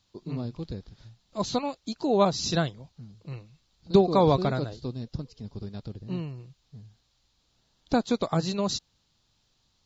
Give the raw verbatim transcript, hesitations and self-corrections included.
うまいことやってた、うん、その以降は知らんよ、うんうん、どうかはわからない。ちょっとねトンチキなことになっとるでね、うんうん、ただちょっと味の